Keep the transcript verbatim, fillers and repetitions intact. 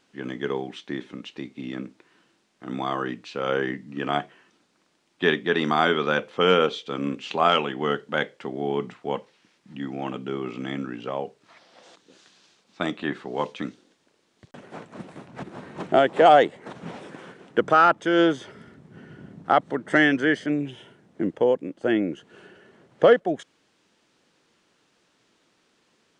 you're going to get all stiff and sticky and, and worried. So, you know, get, get him over that first and slowly work back towards what you want to do as an end result. Thank you for watching. Okay, departures, upward transitions, important things. People